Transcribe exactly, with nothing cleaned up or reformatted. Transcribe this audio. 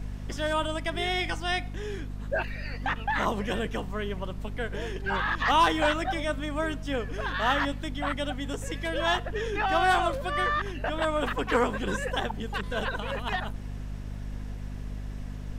Make sure you want to look at me, Cosmic! I'm gonna come for you, motherfucker! You're, ah, you were looking at me, weren't you? Ah, you think you were gonna be the secret man? Come here, motherfucker! Come here, motherfucker! I'm gonna stab you to death!